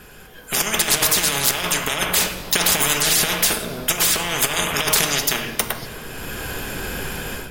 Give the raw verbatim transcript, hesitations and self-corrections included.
Rue des Artisans Arts du Bac, quatre-vingt-dix-sept, deux cent vingt La Trinité.